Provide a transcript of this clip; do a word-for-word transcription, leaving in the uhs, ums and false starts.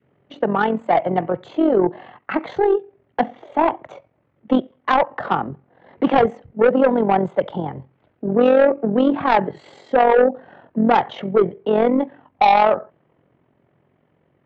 the mindset, and number two, actually affect the outcome, because we're the only ones that can. We're, we have so much within our